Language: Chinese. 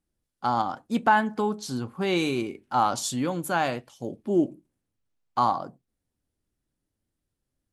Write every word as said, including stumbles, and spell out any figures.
啊、一般都只会啊、使用在头部啊、